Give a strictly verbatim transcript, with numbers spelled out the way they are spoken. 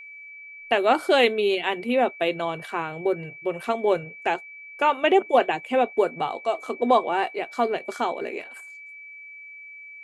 แต่ก็เคยมีอันที่แบบไปนอนค้างบนบนข้างบนแต่ก็ไม่ได้ปวดหนักแค่แบบปวดเบาก็เขาก็บอกว่าอยากเข้าไหนก็เข้าอะไรอย่างเงี้ย